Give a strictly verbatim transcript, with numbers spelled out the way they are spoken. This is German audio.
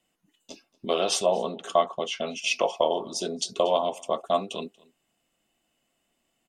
Breslau und Krakau-Częstochow sind dauerhaft vakant und